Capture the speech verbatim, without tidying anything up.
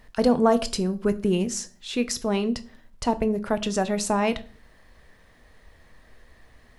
I don't like to, with these, she explained, tapping the crutches at her side.